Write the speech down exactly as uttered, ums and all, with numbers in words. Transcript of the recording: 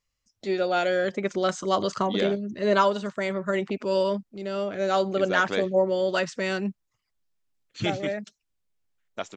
do the latter. I think it's less a lot less Yeah. complicated, and then I'll just refrain from hurting people, you know, and then I'll live a Exactly. natural, normal lifespan that way. That's the